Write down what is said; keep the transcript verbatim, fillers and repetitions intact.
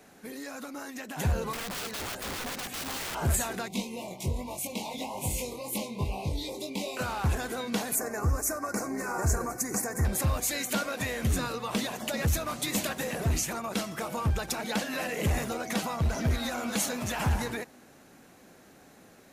Biliyordum önceden. Gel bana böyle Serdaki kurmasın hayal, sırlasın bana. Biliyordum ya. Aradım ben seni, ulaşamadım ya. Yaşamak istedim, savaşı istemedim. Güzel vahiyatta yaşamak istedim. Yaşamadım kafamdaki hayalleri. Dolu kafamda milyon düşünce gibi.